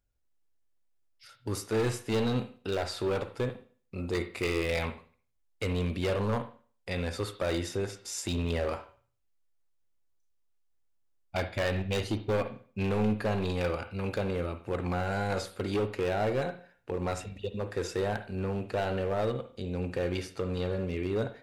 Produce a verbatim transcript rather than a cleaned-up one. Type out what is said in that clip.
Ustedes tienen la suerte de que en invierno en esos países sí nieva. Acá en México nunca nieva, nunca nieva. Por más frío que haga, por más invierno que sea, nunca ha nevado y nunca he visto nieve en mi vida.